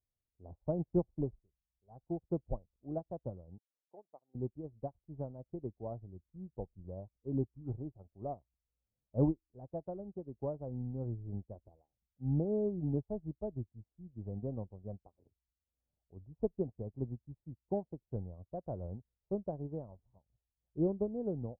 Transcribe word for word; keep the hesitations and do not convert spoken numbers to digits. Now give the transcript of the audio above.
La ceinture fléchée, la courte pointe ou la Catalogne comptent parmi les pièces d'artisanat québécoises les plus populaires et les plus riches en couleurs. Et oui, la Catalogne québécoise a une origine catalane, mais il ne s'agit pas des tissus des Indiens dont on vient de parler. Au dix-septième siècle, des tissus confectionnés en Catalogne sont arrivés en France et ont donné le nom